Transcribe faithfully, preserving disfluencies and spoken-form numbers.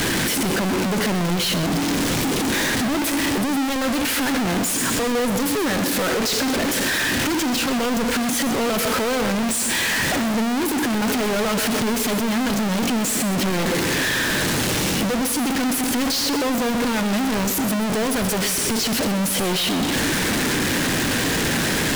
the combination. But these melodic fragments always different for each couplet, put in trouble the principle of coherence and the musical material of Greece at the end of the nineteenth century. Debussy becomes attached to other parameters than those of the speech of enunciation.